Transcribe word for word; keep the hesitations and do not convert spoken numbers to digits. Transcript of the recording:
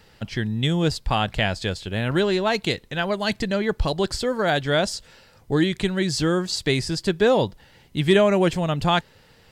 your newest podcast yesterday, and I really like it, and I would like to know your public server address where you can reserve spaces to build. If you don't know which one I'm talking